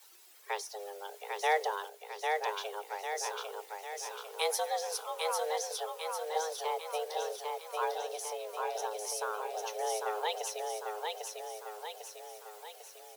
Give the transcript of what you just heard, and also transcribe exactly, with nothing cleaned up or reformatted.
Preston and Logan. They're done. They're done. Actually, help write this song. And so there's this overall message of Bill and Ted thinking our legacy is on the song, which really their legacy, their legacy, their legacy, their legacy.